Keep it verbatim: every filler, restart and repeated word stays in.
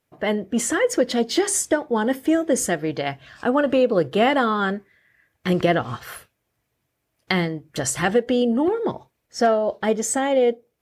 And besides which, I just don't want to feel this every day. I want to be able to get on and get off and just have it be normal. So I decided